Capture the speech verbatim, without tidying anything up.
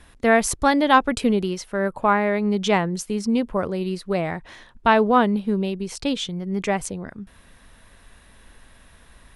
There are splendid opportunities for acquiring the gems these Newport ladies wear by one who may be stationed in the dressing room.